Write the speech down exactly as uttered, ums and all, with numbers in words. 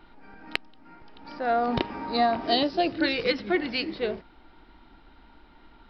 So, yeah, and it's like pretty, it's pretty deep too.